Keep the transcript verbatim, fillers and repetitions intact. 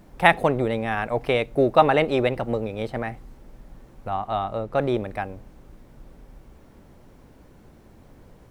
แค่คนอยู่ในงานโอเคกูก็มาเล่นอีเวนต์กับมึงอย่างนี้ใช่ไหมเหรอเออเออก็ดีเหมือนกัน